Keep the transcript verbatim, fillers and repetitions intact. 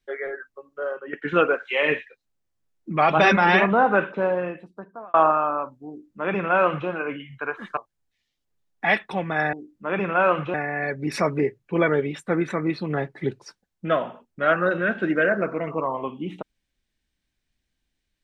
che non, non gli è piaciuta per niente. Ma Vabbè, ma secondo è, me perché si aspettava, boh, magari non era un genere che gli interessava, è come magari non era un genere. eh, Vis-a-Vis. Tu l'hai mai vista Vis-a-Vis su Netflix? No, me l'hanno mi hanno detto di vederla, però ancora non l'ho vista.